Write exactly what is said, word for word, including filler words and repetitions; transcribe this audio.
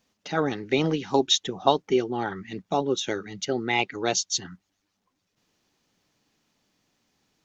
Taran vainly hopes to halt the alarm and follows her until Mag arrests him.